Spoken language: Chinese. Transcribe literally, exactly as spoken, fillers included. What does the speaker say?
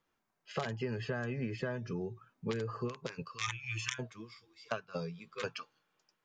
梵净山玉山竹为禾本科玉山竹属下的一个种。